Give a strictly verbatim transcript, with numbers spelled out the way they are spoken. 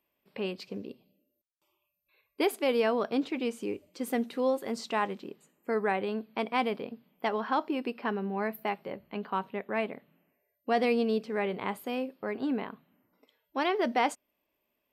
page can be. This video will introduce you to some tools and strategies for writing and editing that will help you become a more effective and confident writer, whether you need to write an essay or an email. One of the best